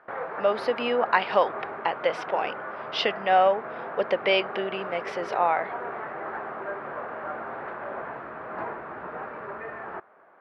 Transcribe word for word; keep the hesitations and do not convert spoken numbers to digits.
Most of you, I hope, at this point, should know what the big booty mixes are.